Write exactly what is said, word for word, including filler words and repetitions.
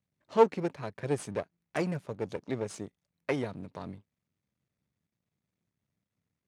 ꯍꯧꯈꯤꯕ ꯊꯥ ꯈꯔꯁꯤꯗ ꯑꯩꯅ ꯐꯒꯠꯂꯛꯂꯤꯕꯁꯤ ꯑꯩ ꯌꯥꯝꯅ ꯄꯥꯝꯃꯤ꯫